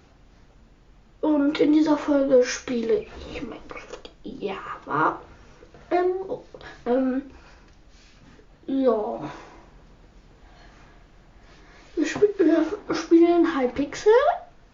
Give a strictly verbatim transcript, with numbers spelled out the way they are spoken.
Und in dieser Folge spiele ich Minecraft Java. Ähm, oh, ähm, ja. Wir, sp wir spielen Hypixel.